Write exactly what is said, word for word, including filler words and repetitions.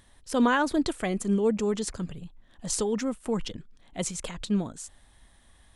So Miles went to France in Lord George's company, a soldier of fortune, as his captain was.